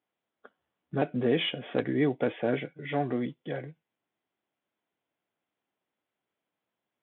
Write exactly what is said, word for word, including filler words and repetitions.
Matt Desch a salué au passage Jean-Loïc Gall.